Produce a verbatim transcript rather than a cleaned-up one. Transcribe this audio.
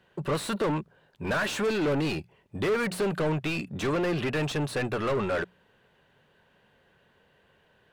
ప్రస్తుతం నాష్విల్లోని Davidson county juvenile detention సెంటర్లో ఉన్నాడు.